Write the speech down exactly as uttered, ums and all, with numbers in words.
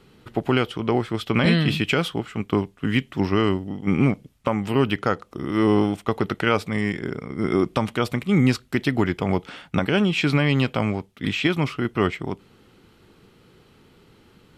Популяцию удалось восстановить, mm. и сейчас, в общем-то, вид уже, ну, там вроде как в какой-то красной, там в красной книге несколько категорий, там вот на грани исчезновения, там вот исчезнувшие и прочее. Вот.